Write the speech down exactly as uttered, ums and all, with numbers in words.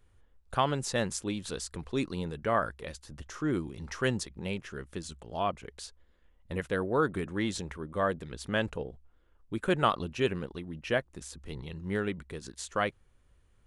Common sense leaves us completely in the dark as to the true, intrinsic nature of physical objects, and if there were good reason to regard them as mental, we could not legitimately reject this opinion merely because it strikes